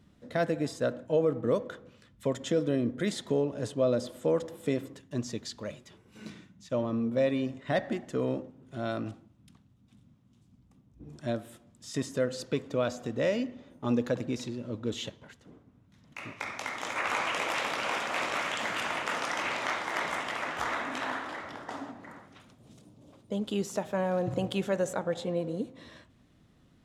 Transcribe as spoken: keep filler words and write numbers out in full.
Catechists at Overbrook for children in preschool as well as fourth, fifth, and sixth grade. So I'm very happy to um, have Sister speak to us today on the Catechism of Good Shepherd. Thank you, Stefano, and thank you for this opportunity.